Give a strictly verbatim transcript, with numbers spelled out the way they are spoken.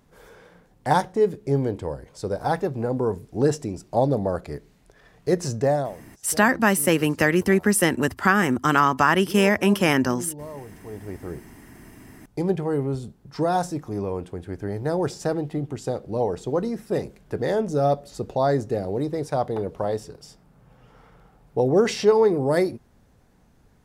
Active inventory, so the active number of listings on the market, it's down. Start by saving thirty-three percent with Prime on all body care and candles. Low in twenty twenty-three. Inventory was drastically low in twenty twenty-three, and now we're seventeen percent lower. So what do you think? Demand's up, supply's down. What do you think is happening to prices? Well, we're showing right